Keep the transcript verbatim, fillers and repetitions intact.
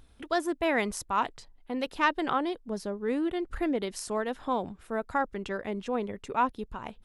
It was a barren spot, and the cabin on it was a rude and primitive sort of home for a carpenter and joiner to occupy.